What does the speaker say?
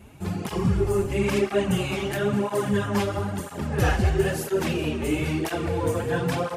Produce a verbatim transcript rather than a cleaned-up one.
गुरुदेवने नमो नमः, राजग्रस्तु देवे नमो नमः,